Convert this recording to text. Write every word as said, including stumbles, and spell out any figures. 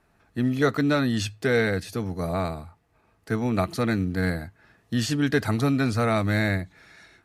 임기가 끝나는 이십 대 지도부가 대부분 낙선했는데 이십일 대 당선된 사람의